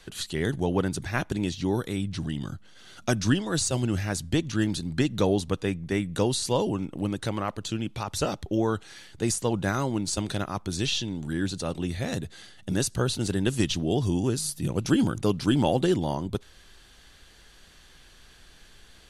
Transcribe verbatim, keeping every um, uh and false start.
scared? Well, what ends up happening is you're a dreamer. A dreamer is someone who has big dreams and big goals, but they they go slow when, when the coming opportunity pops up, or they slow down when some kind of opposition rears its ugly head. And this person is an individual who is, you know, a dreamer. They'll dream all day long, but